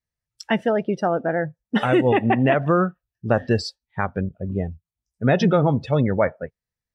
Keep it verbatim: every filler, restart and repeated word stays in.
I feel like you tell it better. I will never let this happen again. Imagine going home and telling your wife, like,